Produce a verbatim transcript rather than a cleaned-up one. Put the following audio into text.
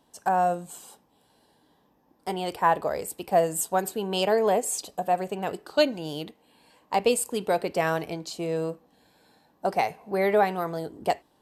of any of the categories, because once we made our list of everything that we could need, I basically broke it down into, okay, where do I normally get